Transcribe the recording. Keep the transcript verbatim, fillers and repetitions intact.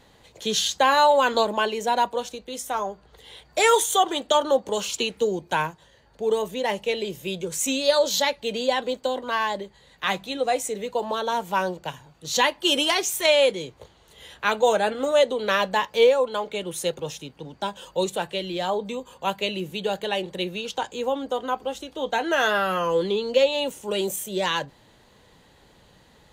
que estão a normalizar a prostituição. Eu só me torno prostituta por ouvir aquele vídeo. Se eu já queria me tornar, aquilo vai servir como alavanca. Já queria ser. Agora, não é do nada, eu não quero ser prostituta, ou isso, aquele áudio, ou aquele vídeo, aquela entrevista, e vou me tornar prostituta. Não, ninguém é influenciado.